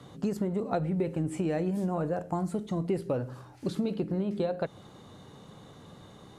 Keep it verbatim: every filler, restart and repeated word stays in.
कि इसमें जो अभी वैकेंसी आई है नौ हज़ार पाँच सौ चौंतीस पद, उसमें कितनी क्या